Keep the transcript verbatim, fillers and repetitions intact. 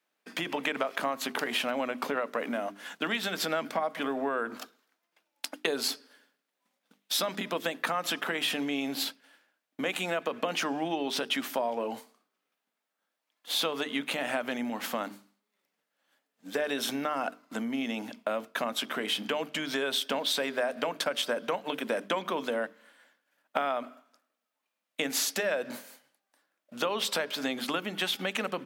people get about consecration, I want to clear up right now. The reason it's an unpopular word is some people think consecration means making up a bunch of rules that you follow so that you can't have any more fun. That is not the meaning of consecration. Don't do this, don't say that, don't touch that, don't look at that, don't go there. Um, instead, those types of things, living, just making up a